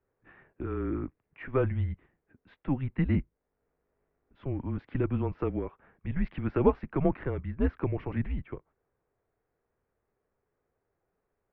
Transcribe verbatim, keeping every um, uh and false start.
euh, tu vas lui storyteller son, euh, ce qu'il a besoin de savoir. Mais lui, ce qu'il veut savoir, c'est comment créer un business, comment changer de vie, tu vois.